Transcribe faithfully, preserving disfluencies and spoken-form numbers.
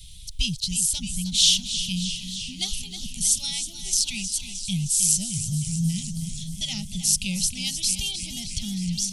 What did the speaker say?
Speech is something shocking, nothing but the slang of the streets, and so ungrammatical that I could scarcely understand him at times.